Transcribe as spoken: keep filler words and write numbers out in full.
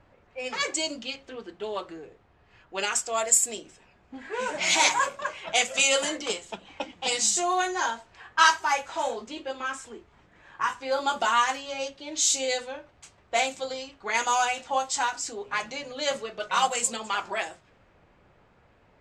And I didn't get through the door good when I started sneezing, and feeling dizzy. And sure enough, I fight cold deep in my sleep. I feel my body aching, shiver. Thankfully, Grandma ain't pork chops, who I didn't live with, but always know my breath.